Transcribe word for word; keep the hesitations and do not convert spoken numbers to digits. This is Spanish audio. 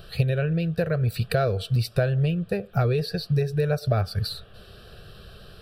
generalmente ramificados distalmente, a veces desde las bases.